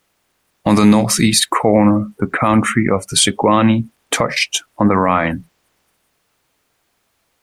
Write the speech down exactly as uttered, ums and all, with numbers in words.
On the northeast corner the country of the Sequani touched on the Rhine.